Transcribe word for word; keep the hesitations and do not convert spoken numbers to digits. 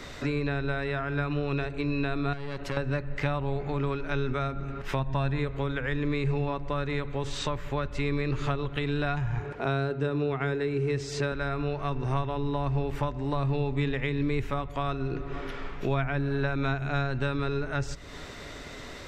الذين لا يعلمون إنما يتذكر أولو الألباب، فطريق العلم هو طريق الصفوة من خلق الله. آدم عليه السلام أظهر الله فضله بالعلم فقال: وعلم آدم الأسماء